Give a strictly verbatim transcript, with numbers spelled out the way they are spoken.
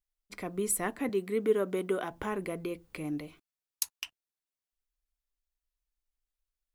kabisa ka digri biro bedo apar gadek kende.